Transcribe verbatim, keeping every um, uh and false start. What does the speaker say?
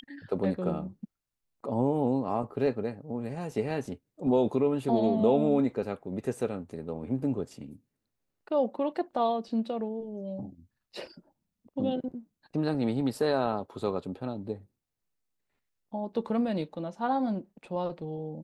그러다 보니까 아이고. 어, 어, 아, 그래, 그래. 어, 해야지, 해야지. 뭐 그런 식으로 어, 넘어오니까 자꾸 밑에 사람들이 너무 힘든 거지. 그, 그렇겠다, 진짜로. 어, 좀 보면, 팀장님이 힘이 세야 부서가 좀 편한데. 어, 또 그런 면이 있구나. 사람은 좋아도